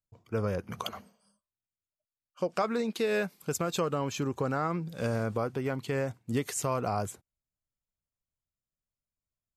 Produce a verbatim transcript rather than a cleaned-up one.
روایت میکنم. خب قبل اینکه قسمت چهاردهم شروع کنم باید بگم که یک سال از